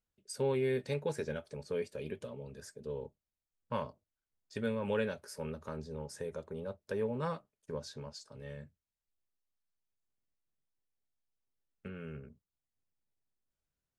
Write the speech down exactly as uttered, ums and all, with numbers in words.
そういう転校生じゃなくてもそういう人はいるとは思うんですけど、まあ、自分は漏れなくそんな感じの性格になったような気はしましたね。うん。